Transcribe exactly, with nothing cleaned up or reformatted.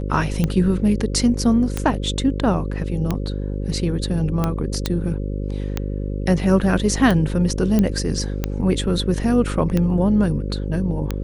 "I think you have made the tints on the thatch too dark, have you not?" as he returned Margaret's to her, and held out his hand for Mister Lennox's, which was withheld from him one moment, no more.